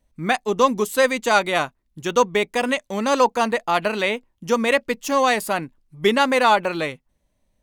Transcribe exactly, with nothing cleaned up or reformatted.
ਮੈਂ ਉਦੋਂ ਗੁੱਸੇ ਵਿੱਚ ਆ ਗਿਆ ਜਦੋਂ ਬੇਕਰ ਨੇ ਉਨ੍ਹਾਂ ਲੋਕਾਂ ਦੇ ਆਰਡਰ ਲਏ ਜੋ ਮੇਰੇ ਪਿੱਛੋਂ ਆਏ ਸਨ ਬਿਨਾਂ ਮੇਰਾ ਆਰਡਰ ਲਏ।